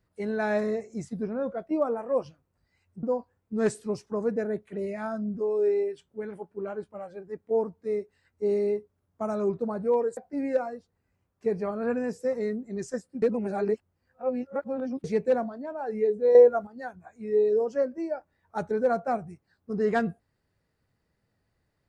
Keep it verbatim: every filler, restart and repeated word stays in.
En la institución educativa La Rosa, nuestros profes de recreando, de escuelas populares para hacer deporte, eh, para el adulto mayor, esas actividades que se van a hacer en este, en, en este estudio, me sale a siete de la mañana a diez de la mañana y de doce del día a tres de la tarde, donde llegan